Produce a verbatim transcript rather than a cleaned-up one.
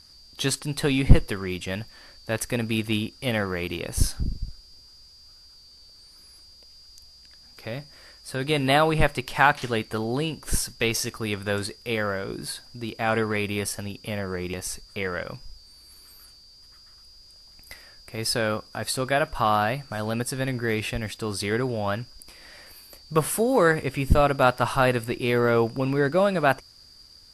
just until you hit the region. That's going to be the inner radius. Okay, so again, now we have to calculate the lengths basically of those arrows, the outer radius and the inner radius arrow. Okay, so I've still got a pi. My limits of integration are still zero to one. Before, if you thought about the height of the arrow, when we were going about